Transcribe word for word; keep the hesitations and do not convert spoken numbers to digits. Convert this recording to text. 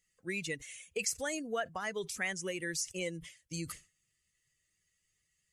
region. Explain what Bible translators in the Ukraine